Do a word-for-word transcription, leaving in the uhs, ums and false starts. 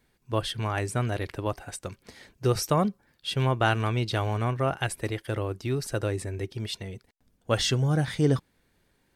با شما عزیزان در ارتباط هستم. دوستان، شما برنامه جوانان را از طریق رادیو صدای زندگی میشنوید و شما را خیلی